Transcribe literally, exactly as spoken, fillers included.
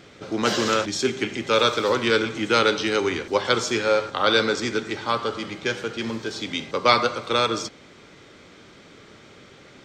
حكومتنا بسلك الإطارات العليا للإدارة الجهوية وحرصها على مزيد الإحاطة بكافة منتسبيه. فبعد إقرار